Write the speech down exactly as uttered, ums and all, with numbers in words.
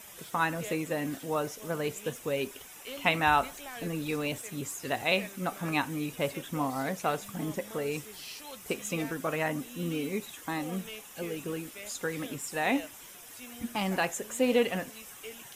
the final season was released this week. Came out in the U S yesterday, not coming out in the U K till tomorrow, so I was frantically texting everybody I knew to try and illegally stream it yesterday, and I succeeded, and it's